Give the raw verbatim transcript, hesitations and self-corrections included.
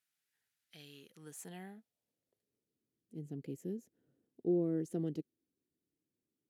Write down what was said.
a listener in some cases, or someone to